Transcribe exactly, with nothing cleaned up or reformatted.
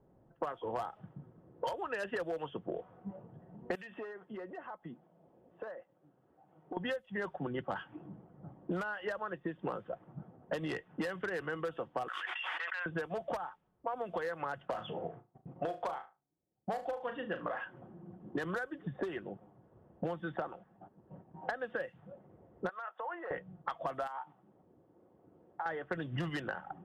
pass or what? I want to see a woman support. And they say, you're happy. Say, we'll be at me a kunipa. Now, you're only six months. And yet, you're members of parliament. Say, Mokwa, Mamma Koya March pass. Mokwa, Mokwa, what is the bra? The rabbit to say, no, Monsisano. And they say, Nana, so yeah, Aquada, I have a juvenile.